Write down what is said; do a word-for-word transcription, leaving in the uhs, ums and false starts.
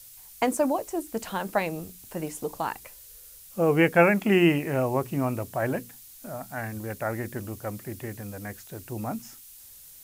And so what does the time frame for this look like? Uh, we are currently uh, working on the pilot uh, and we are targeted to complete it in the next uh, two months.